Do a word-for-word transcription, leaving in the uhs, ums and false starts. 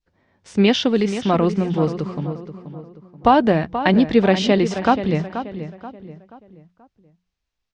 смешивались с морозным воздухом. Падая, они превращались в капли,